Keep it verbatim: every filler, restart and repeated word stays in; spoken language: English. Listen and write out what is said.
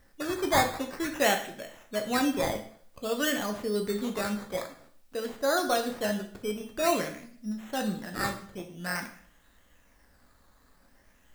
It was about six weeks after this that one day, Clover and Elsie were busy downstairs. They were startled by the sound of Katie's bell ringing in a sudden and agitated manner.